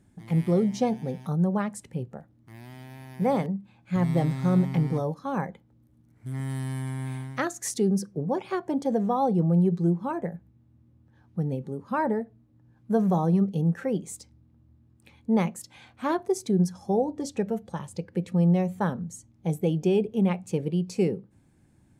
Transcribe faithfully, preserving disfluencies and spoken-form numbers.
and blow gently on the waxed paper. Then have them hum and blow hard. Ask students what happened to the volume when you blew harder. When they blew harder, the volume increased. Next, have the students hold the strip of plastic between their thumbs, as they did in Activity two.